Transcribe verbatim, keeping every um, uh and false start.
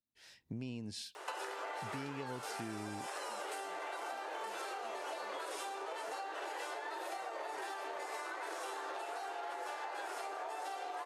means being able to